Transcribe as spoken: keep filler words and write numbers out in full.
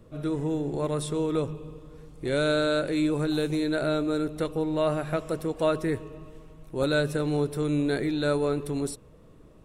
عبده ورسوله يا أيها الذين آمنوا اتقوا الله حق تقاته ولا تموتن إلا وأنتم مسلمون.